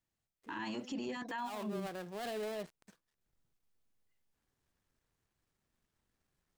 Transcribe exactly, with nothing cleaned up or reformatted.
Ah, eu queria dar um. Agora, bora nessa.